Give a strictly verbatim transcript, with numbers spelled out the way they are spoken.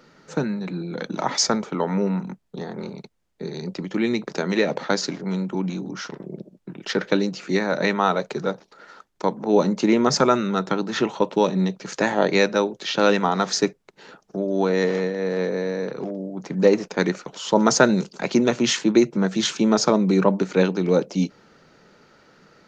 فن ال- الأحسن في العموم يعني. إيه، انت بتقولي انك بتعملي ابحاث اليومين دول وش- والشركة اللي انت فيها قايمة على كده. طب هو انت ليه مثلا ما تاخديش الخطوة انك تفتحي عيادة وتشتغلي مع نفسك و... وتبدأي تتعرفي، خصوصا مثلا اكيد ما فيش في بيت ما فيش فيه مثلا بيربي فراخ دلوقتي.